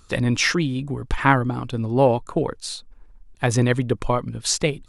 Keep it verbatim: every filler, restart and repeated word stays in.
and intrigue were paramount in the law courts, as in every department of state.